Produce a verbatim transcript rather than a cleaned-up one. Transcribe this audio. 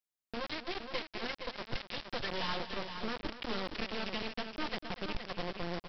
Non esiste il metodo giusto dell'altro, ma tutto che l'organizzazione stabilisca come condizioni.